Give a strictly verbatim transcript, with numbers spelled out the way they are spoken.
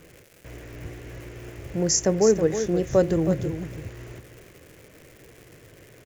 мы с тобой больше не подруги.